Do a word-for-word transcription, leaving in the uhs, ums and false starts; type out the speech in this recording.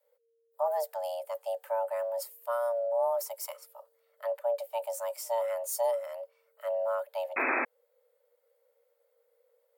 Others believe that the program was far more successful and point to figures like Sirhan Sirhan and Mark David.